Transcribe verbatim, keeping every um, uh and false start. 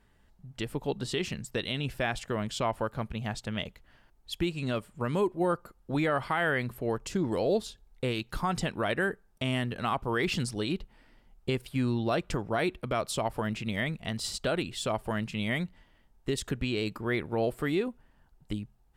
difficult decisions that any fast-growing software company has to make. Speaking of remote work, we are hiring for two roles, a content writer and an operations lead. If you like to write about software engineering and study software engineering, this could be a great role for you. The